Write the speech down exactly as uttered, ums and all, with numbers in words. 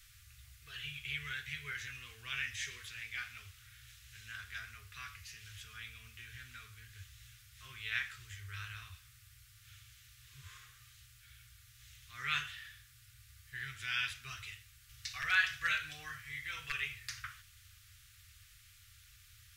but he he run, he wears them little running shorts and ain't got no and not got no pockets in them, so I ain't gonna do him no good. But oh yeah, that cools you right off. Oof. All right, here comes the ice bucket. All right, Brett Moore, here you go, buddy.